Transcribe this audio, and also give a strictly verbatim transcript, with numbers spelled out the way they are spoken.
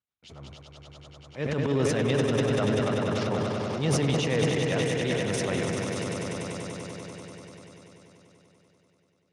Это было заметно, потому что он шел, не замечая препятствий на своем пути.